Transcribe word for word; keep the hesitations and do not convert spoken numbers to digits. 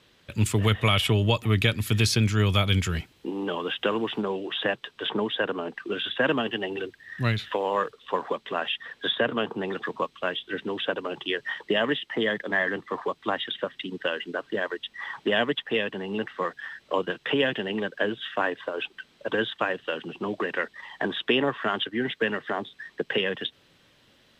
getting for whiplash or what they were getting for this injury or that injury? No, there still was no set. There's no set amount. There's a set amount in England right. for for whiplash. There's a set amount in England for whiplash. There's no set amount here. The average payout in Ireland for whiplash is fifteen thousand. That's the average. The average payout in England for, or the payout in England is five thousand. It is five thousand. It's no greater. In Spain or France, if you're in Spain or France, the payout is